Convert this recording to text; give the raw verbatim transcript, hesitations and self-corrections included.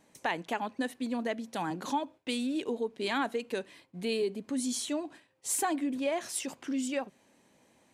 Espagne, quarante-neuf millions d'habitants, un grand pays européen avec des, des positions singulières sur plusieurs